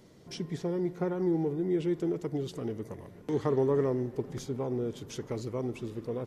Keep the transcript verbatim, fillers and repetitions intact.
Przypisanymi karami umownymi, jeżeli ten etap nie zostanie wykonany. Był harmonogram podpisywany czy przekazywany przez wykonawcę.